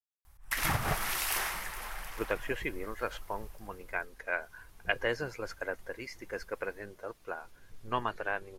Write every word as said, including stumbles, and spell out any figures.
Protecció Civil respon comunicant que, ateses les característiques que presenta el Pla, no emetrà ningú